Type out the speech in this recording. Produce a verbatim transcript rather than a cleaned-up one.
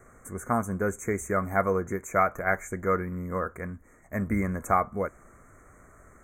Wisconsin does Chase Young have a legit shot to actually go to New York and, and be in the top, what,